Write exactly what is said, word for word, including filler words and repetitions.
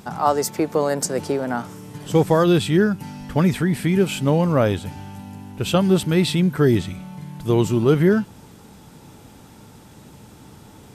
all these people into the Keweenaw. So far this year, twenty-three feet of snow and rising. To some this may seem crazy. To those who live here,